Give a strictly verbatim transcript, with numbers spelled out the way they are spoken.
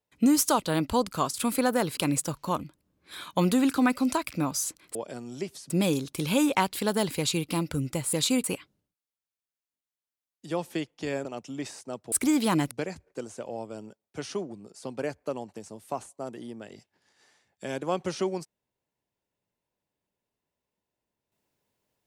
Nu startar en podcast från Philadelphia i Stockholm. Om du vill komma i kontakt med oss, en livs- mejl till hej at philadelphiakyrkan punkt se. Jag fick en att lyssna på Skriv gärna ett berättelse av en person som berättar någonting som fastnade i mig. Det var en person